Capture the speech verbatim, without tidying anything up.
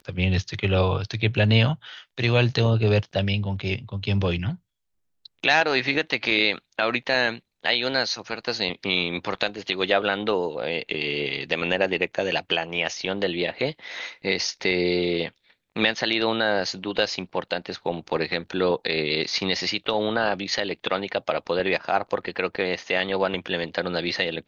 también estoy que lo, estoy que planeo, pero igual tengo que ver también con qué, con quién voy, ¿no? Claro, y fíjate que ahorita hay unas ofertas i- importantes, digo, ya hablando eh, eh, de manera directa de la planeación del viaje, este, me han salido unas dudas importantes como por ejemplo, eh, si necesito una visa electrónica para poder viajar, porque creo que este año van a implementar una visa ele-